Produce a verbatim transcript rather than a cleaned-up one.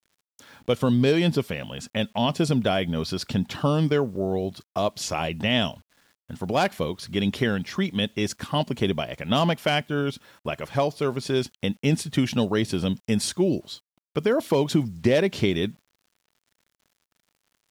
But for millions of families, an autism diagnosis can turn their worlds upside down. And for Black folks, getting care and treatment is complicated by economic factors, lack of health services, and institutional racism in schools. But there are folks who've dedicated